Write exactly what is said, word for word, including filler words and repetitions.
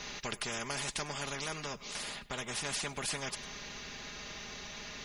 porque además estamos arreglando para que sea cien por ciento